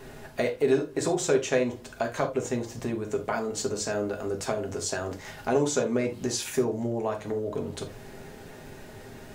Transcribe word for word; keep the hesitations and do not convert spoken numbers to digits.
It, it's also changed a couple of things to do with the balance of the sound and the tone of the sound, and also made this feel more like an organ.